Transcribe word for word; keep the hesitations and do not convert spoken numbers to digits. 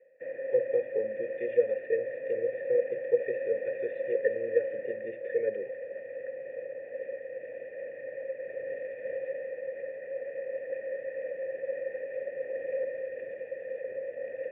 Juan Pablo Tejarracens est médecin et professeur associé à l'Université d'Extrémadure.